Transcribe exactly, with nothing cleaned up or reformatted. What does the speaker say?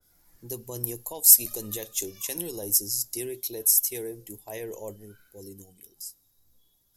The Bunyakovsky conjecture generalizes Dirichlet's theorem to higher-order polynomials.